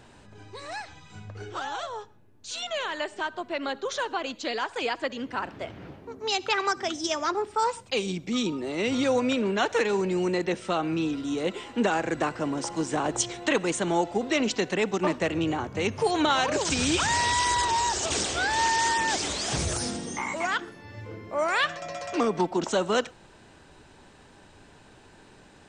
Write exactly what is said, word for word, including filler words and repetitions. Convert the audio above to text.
Ah! Cine a lăsat-o pe mătușa Varicela să iasă din carte? Mi-e teamă că eu am fost. Ei bine, e o minunată reuniune de familie, dar dacă mă scuzați, trebuie să mă ocup de niște treburi neterminate, cum ar fi... Mă bucur să văd